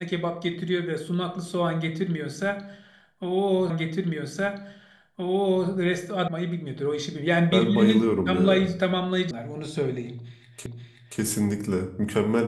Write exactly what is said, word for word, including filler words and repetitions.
kebap getiriyor ve sumaklı soğan getirmiyorsa o getirmiyorsa o rest atmayı bilmiyordur. O işi bilmiyor. Yani Ben birbirinin bayılıyorum ya. tamamlayıcı tamamlayıcılar onu söyleyeyim. Kesinlikle. Mükemmel